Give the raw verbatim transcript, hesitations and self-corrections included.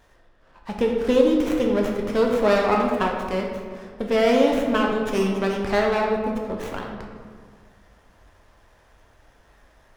I could clearly distinguish the tilled soil on its outskirts, the various mountain chains running parallel with its coastline.